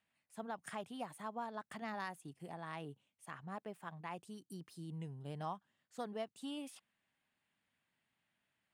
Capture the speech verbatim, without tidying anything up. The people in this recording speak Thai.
สำหรับใครที่อยากทราบว่าลัคนาราศีคืออะไรสามารถไปฟังได้ที่ อี พี หนึ่งเลยเนาะส่วนเว็บที่